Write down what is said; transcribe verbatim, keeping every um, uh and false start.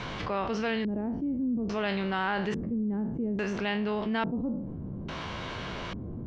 o pozwoleniu na rasizm, pozwoleniu na dyskryminację ze względu na pochodzenie.